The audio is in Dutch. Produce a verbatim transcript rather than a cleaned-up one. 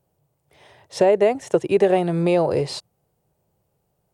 Zij denkt dat iedereen een meel is.